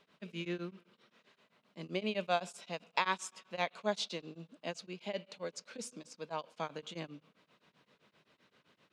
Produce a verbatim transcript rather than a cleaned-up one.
of you and many of us have asked that question as we head towards Christmas without Father Jim.